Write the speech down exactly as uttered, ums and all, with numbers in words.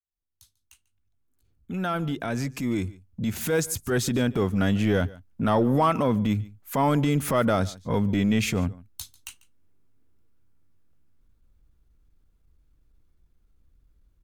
Nnamdi Azikiwe, the first president of Nigeria, na one of the founding fathers of the nation.